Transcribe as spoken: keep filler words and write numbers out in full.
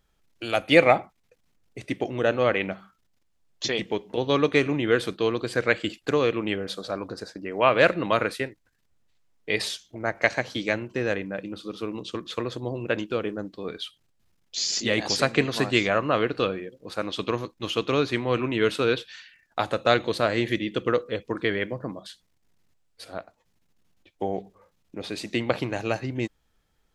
la Tierra es tipo un grano de arena. Y Sí, tipo todo lo que es el universo, todo lo que se registró del universo, o sea, lo que se, se llegó a ver nomás recién, es una caja gigante de arena y nosotros solo, solo- solo somos un granito de arena en todo eso. Y sí, hay así cosas que no mismo se es. llegaron a ver todavía. O sea, nosotros, nosotros decimos el universo es hasta tal cosa, es infinito, pero es porque vemos nomás. O sea, tipo, no sé si te imaginas las dimensiones